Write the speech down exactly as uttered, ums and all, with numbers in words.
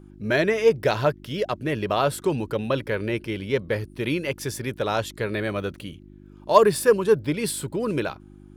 मैंने एक गाहक की अपने लिबास को मुकम्मल करने के लिए बेहतरीन एक्सेसरी तलाश करने में मदद की और इससे मुझे दिली सुकून मिला।